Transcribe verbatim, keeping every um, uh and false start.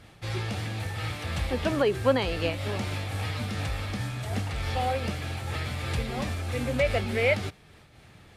좀 더 이쁘네 이게. Sorry, you know, when you make a dress,